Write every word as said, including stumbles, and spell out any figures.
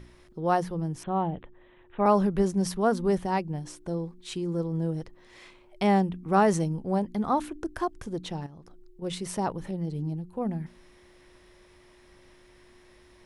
The wise woman saw it, for all her business was with Agnes, though she little knew it, and, rising, went and offered the cup to the child, where she sat with her knitting in a corner.